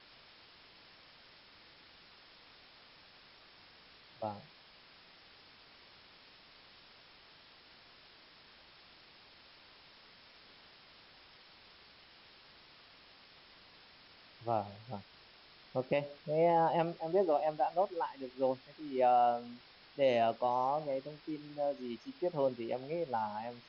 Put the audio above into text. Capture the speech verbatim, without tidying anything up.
Vâng. Vâng, vâng. Ok, thế à, em em biết rồi, em đã nốt lại được rồi. Thế thì ờ, để ờ, có cái thông tin ờ, gì chi tiết hơn thì em nghĩ là em